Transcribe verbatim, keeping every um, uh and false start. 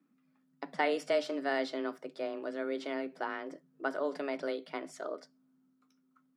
A PlayStation version of the game was originally planned, but ultimately cancelled.